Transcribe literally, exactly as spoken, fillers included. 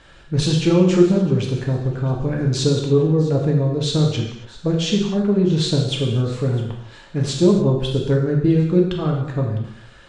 Missus Jones remembers the Kappa Kappa and says little or nothing on the subject, but she heartily dissents from her friend, and still hopes that there may be a good time coming.